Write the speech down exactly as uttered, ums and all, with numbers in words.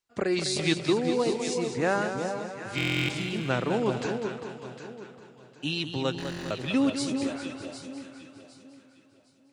произведу от тебя великий народ и благословлю тебя.